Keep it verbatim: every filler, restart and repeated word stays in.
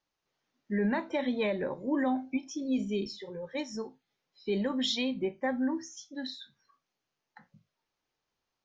Le matériel roulant utilisé sur le réseau fait l'objet des tableaux ci-dessous.